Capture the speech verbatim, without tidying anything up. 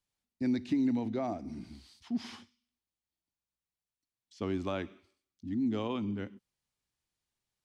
in the kingdom of God. Whew. So he's like, you can go. And